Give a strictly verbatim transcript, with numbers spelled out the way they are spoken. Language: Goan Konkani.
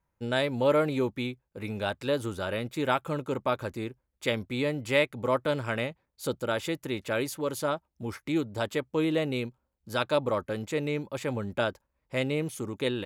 केन्नाय मरण येवपी रिंगांतल्या झुजाऱ्यांची राखण करपा खातीर चॅम्पियन जॅक ब्रॉटन हाणें सतराशें त्रेचाळीस वर्सा मुष्टियुध्दाचे पयले नेम, जाका ब्रॉटनचे नेम अशें म्हण्टात, हे नेम सुरू केल्ले.